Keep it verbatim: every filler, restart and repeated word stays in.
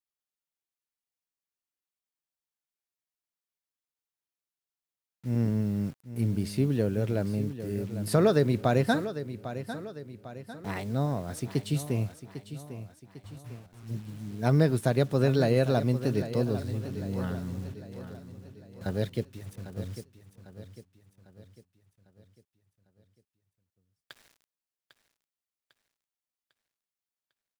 Mm, invisible, oler la mente. ¿Solo de mi pareja? ¿Solo de mi pareja? ¿Solo de mi pareja? Ay, no, así que chiste. Así que chiste. Así que chiste. A mí me gustaría poder leer la mente de todos. A ver qué piensan. A ver qué piensan. A ver qué piensan. A ver qué piensan. A ver qué piensan.